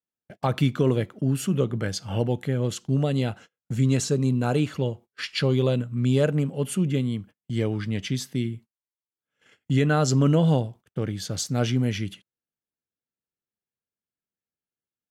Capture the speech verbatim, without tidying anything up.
Akýkoľvek úsudok bez hlbokého skúmania, vynesený narýchlo, s čo i len miernym odsúdením, je už nečistý. Je nás mnoho, ktorí sa snažíme žiť